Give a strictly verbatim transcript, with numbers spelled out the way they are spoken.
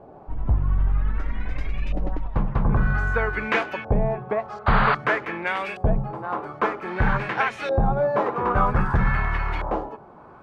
Serving up a bad batch, I'm bacon on it, bacon on it, bacon on it. I said I'm bacon on it.